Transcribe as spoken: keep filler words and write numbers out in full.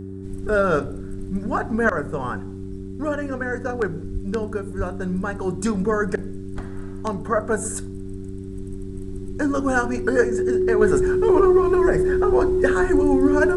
Uh, what marathon? Running a marathon with no good for nothing Michael Doomberg on purpose? And look what happened. It was this. I will run a race. I will, I will run a